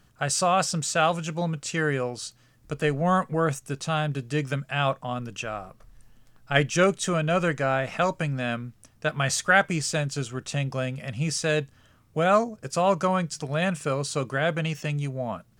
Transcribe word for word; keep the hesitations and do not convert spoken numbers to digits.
I saw some salvageable materials, but they weren't worth the time to dig them out on the job. I joked to another guy helping them that my scrappy senses were tingling, and he said, well, it's all going to the landfill, so grab anything you want.